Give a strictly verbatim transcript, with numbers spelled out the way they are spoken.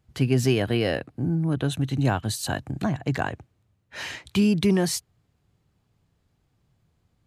großartige Serie. Nur das mit den Jahreszeiten. Naja, egal. Die Dynastie